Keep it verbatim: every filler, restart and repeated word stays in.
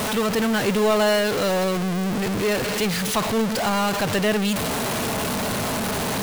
studovat jenom na I D U, ale těch fakult a kateder víc.